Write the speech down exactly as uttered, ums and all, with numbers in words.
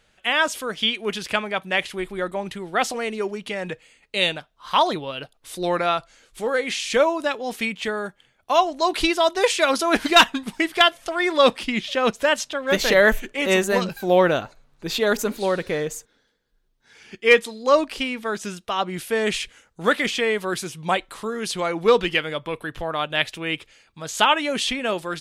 As for Heat, which is coming up next week, we are going to WrestleMania weekend in Hollywood, Florida, for a show that will feature... Oh, Low-Key's on this show, so we've got we've got three Low-Key shows. That's terrific. The sheriff it's is lo- in Florida. The sheriff's in Florida case. It's Low-Key versus Bobby Fish, Ricochet versus Mike Cruz, who I will be giving a book report on next week, Masato Yoshino versus